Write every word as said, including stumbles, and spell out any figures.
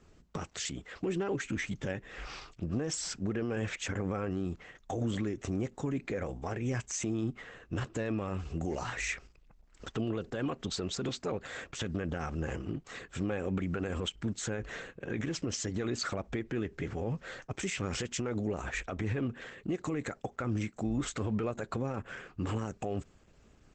patří. Možná už tušíte, dnes budeme v čarování kouzlit několikero variací na téma guláš. K tomuhle tématu jsem se dostal přednedávnem v mé oblíbené hospůdce, kde jsme seděli s chlapy, pili pivo a přišla řeč na guláš a během několika okamžiků z toho byla taková malá konf